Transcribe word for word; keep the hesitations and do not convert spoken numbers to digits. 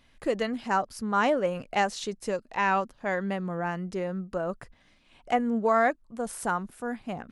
couldn't help smiling as she took out her memorandum book and worked the sum for him.